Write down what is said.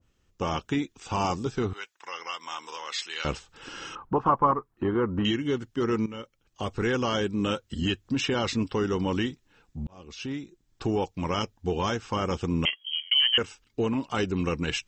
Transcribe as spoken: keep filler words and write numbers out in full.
Baki fazla söhbet programmamyza başlaýar. Bu sapar eger bir gezip görünne aprel aýynda yetmiş ýaşyny toýlamaly Bagşy Tuwak Murat Bugay Farasyny onuň aýdymlaryny eşitdik.